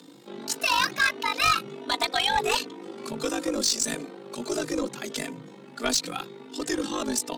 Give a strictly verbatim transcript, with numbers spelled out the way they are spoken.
来てよかったね。また来ようね。ここだけの自然、ここだけの体験。詳しくはホテルハーベスト